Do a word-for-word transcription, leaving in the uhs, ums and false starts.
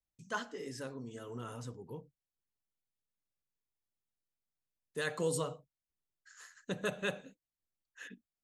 ¿Visitaste esa comida alguna vez hace poco? ¿Te da cosa?